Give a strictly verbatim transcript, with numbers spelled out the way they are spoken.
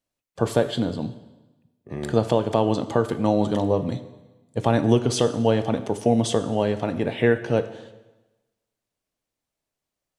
perfectionism. Because mm. I felt like if I wasn't perfect, no one was going to love me. If I didn't look a certain way, if I didn't perform a certain way, if I didn't get a haircut,